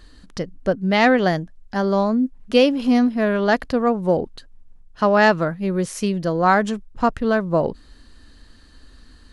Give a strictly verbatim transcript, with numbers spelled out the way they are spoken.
but Maryland alone gave him her electoral vote. However, he received a larger popular vote.